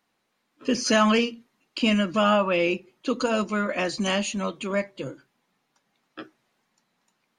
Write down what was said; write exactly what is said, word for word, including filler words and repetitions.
Paseli Kinawewa took over as national director.